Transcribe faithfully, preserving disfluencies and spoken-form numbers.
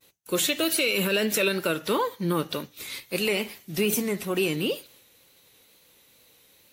કોશેટો છે એ હલનચલન કરતો નહોતો, એટલે દ્વિજને થોડી એની